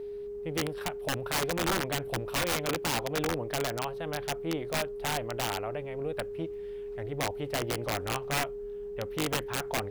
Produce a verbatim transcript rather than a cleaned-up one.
จริงๆผมใครก็ไม่รู้เหมือนกันผมเขาเองหรือเปล่าก็ไม่รู้เหมือนกันแหละเนาะใช่ไหมครับพี่ก็ใช่มาด่าเราได้ไงไม่รู้แต่พี่อย่างที่บอกพี่ใจเย็นก่อนเนาะก็เดี๋ยวพี่ไปพักก่อน